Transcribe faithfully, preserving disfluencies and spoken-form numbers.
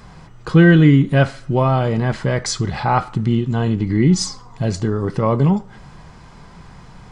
Clearly F Y and F X would have to be at ninety degrees as they're orthogonal.